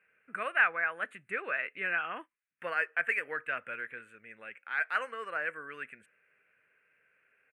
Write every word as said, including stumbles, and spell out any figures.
go that way. I'll let you do it, you know? But I, I think it worked out better because, I mean, like, I, I don't know that I ever really can...